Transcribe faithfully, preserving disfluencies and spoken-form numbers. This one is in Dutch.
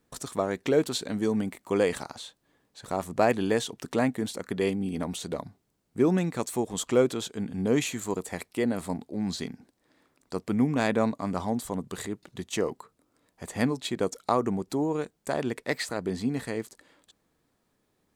waren Kleuters en Wilmink collega's. Ze gaven beide les op de Kleinkunstacademie in Amsterdam. Wilmink had volgens Kleuters een neusje voor het herkennen van onzin. Dat benoemde hij dan aan de hand van het begrip de choke. Het hendeltje dat oude motoren tijdelijk extra benzine geeft,